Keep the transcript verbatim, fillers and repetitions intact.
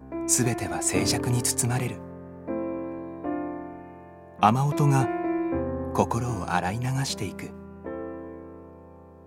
全ては静寂に包まれる。雨音が心を洗い流していく。